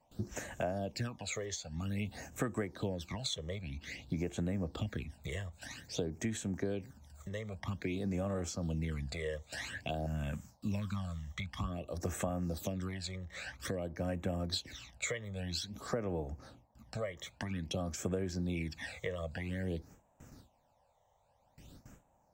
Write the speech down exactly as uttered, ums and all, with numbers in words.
uh, to help us raise some money for a great cause, but also maybe you get to name a puppy. Yeah. So do some good. Name a puppy in the honor of someone near and dear. Uh, log on, be part of the fun, the fundraising for our guide dogs, training those incredible, bright, brilliant dogs for those in need in our Bay Area